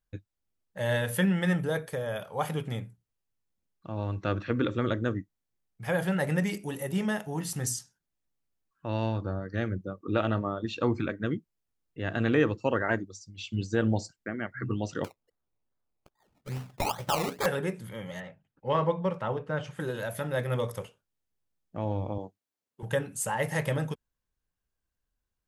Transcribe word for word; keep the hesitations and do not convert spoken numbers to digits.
آه فيلم مين ان بلاك آه واحد واثنين. اه، انت بتحب الافلام الاجنبي؟ بحب الافلام الاجنبي والقديمه وويل سميث. اه، ده جامد ده. لا، انا ماليش قوي في الاجنبي. يعني انا ليا بتفرج عادي، بس مش مش زي المصري، فاهم؟ يعني بحب المصري اكتر. اتعودت اغلبيه يعني وانا بكبر اتعودت انا اشوف الافلام الاجنبي اكتر. اه، اه. وكان ساعتها كمان كنت